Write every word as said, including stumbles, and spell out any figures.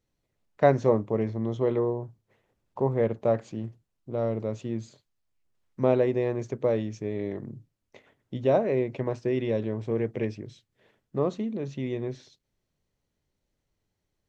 cansón, por eso no suelo coger taxi. La verdad sí es mala idea en este país. eh, Y ya, eh, ¿qué más te diría yo sobre precios? No, sí, lo- si vienes,